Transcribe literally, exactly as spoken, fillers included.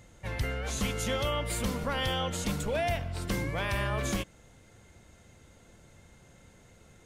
She jumps around, she twists around, she